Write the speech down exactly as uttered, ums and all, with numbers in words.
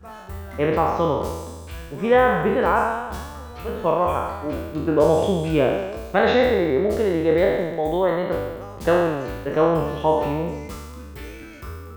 E le passano. Tidak benar. بتفرحك وبتبقى مبسوط بيها. فانا شايف ممكن الايجابيات في الموضوع ان انت تكون تكون صحاب فيهم